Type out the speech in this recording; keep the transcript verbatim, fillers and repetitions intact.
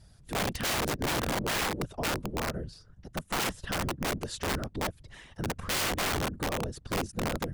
Three times it made it away with all the waters. At the fourth time it made the stern uplift, and the prairie would go as pleased the mother.